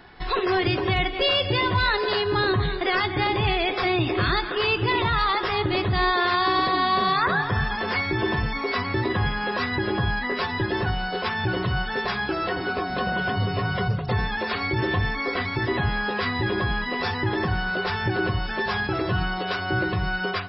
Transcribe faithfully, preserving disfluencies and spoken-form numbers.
मोरी चढ़ती जवानी माँ राजा रे तई आँखी गड़ा देबे का।